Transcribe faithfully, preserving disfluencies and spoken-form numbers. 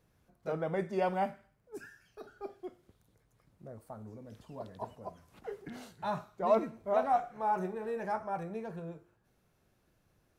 แต่แต่ไม่เจียมไงแม่งฟังดูแล้วมันชั่วไงทุกคนอ่ะจนแล้วก็มาถึงอย่างนี้นะครับมาถึงนี่ก็คือ